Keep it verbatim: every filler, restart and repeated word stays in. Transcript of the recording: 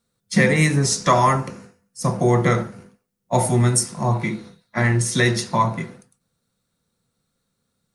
Cherry is a staunch supporter of women's hockey and sledge hockey.